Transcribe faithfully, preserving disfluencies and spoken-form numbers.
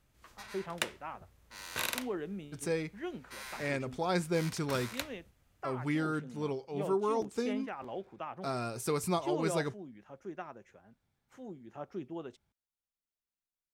非常伟大的，中国人民认可。And applies them to like a weird little overworld thing. Uh, so it's not always like a. 赋予他最大的权，赋予他最多的。